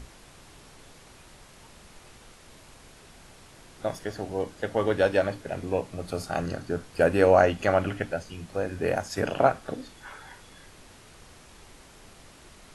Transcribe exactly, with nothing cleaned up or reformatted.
No, es que ese juego, ese juego ya llevan esperándolo muchos años. Yo ya llevo ahí quemando el G T A cinco desde hace ratos.